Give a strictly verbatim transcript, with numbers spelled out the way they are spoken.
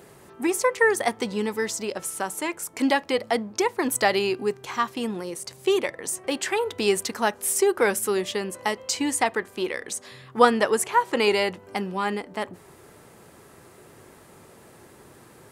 Researchers at the University of Sussex conducted a different study with caffeine-laced feeders. They trained bees to collect sucrose solutions at two separate feeders, one that was caffeinated and one that